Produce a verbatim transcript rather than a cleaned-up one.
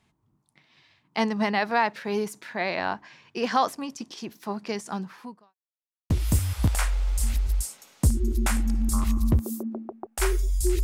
And whenever I pray this prayer, it helps me to keep focused on who God is.